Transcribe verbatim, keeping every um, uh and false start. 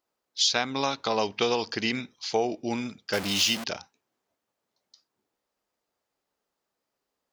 Sembla que l'autor del crim fou un kharigita.